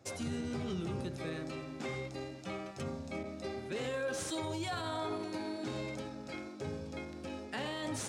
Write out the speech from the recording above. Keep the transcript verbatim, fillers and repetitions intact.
Still look at them, they're so young, and